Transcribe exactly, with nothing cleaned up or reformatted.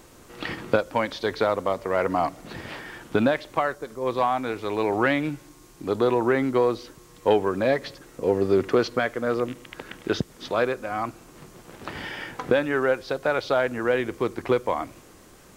That point sticks out about the right amount. The next part that goes on, there's a little ring. The little ring goes over next, over the twist mechanism. Just slide it down. Then you're ready, set that aside and you're ready to put the clip on.